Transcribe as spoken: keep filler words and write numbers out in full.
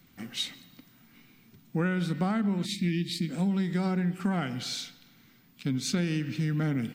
Whereas the Bible states that only God in Christ can save humanity.